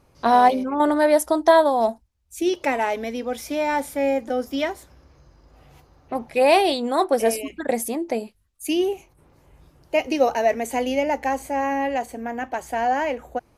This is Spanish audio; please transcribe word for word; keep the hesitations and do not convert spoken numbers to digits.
Ay, Eh, no, no me habías contado. sí, caray, me divorcié hace dos días. Ok, no, pues es Eh, súper reciente. sí, te- digo, a ver, me salí de la casa la semana pasada, el jueves.